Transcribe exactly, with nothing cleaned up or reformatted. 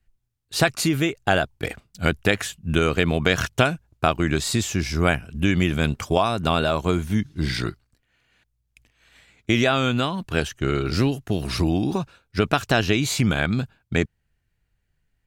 S'activer à la paix, un texte de Raymond Bertin, paru le six juin deux mille vingt-trois dans la revue Jeux. Il y a un an, presque jour pour jour, je partageais ici même mes